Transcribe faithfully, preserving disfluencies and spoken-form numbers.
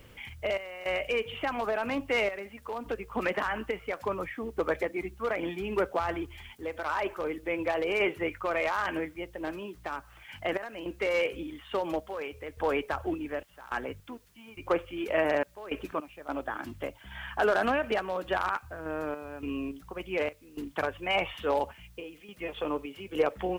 Eh, e ci siamo veramente resi conto di come Dante sia conosciuto, perché addirittura in lingue quali l'ebraico, il bengalese, il coreano, il vietnamita è veramente il sommo poeta, il poeta universale. Tutti questi eh, poeti conoscevano Dante. Allora noi abbiamo già ehm, come dire trasmesso, e i video sono visibili appunto